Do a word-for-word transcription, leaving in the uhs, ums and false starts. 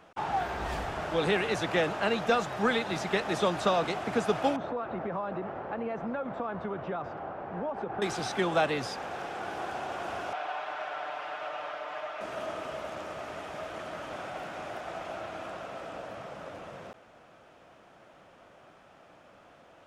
Well, here it is again, and he does brilliantly to get this on target because the ball's slightly behind him and he has no time to adjust. What a piece of skill that is.